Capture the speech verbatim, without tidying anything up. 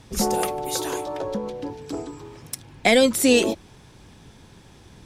It's time, it's time. I don't see